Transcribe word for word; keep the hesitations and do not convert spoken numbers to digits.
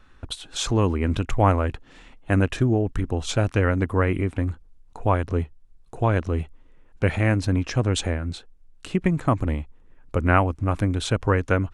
slowly into twilight, and the two old people sat there in the gray evening, quietly, quietly, their hands in each other's hands, keeping company, but now with nothing to separate them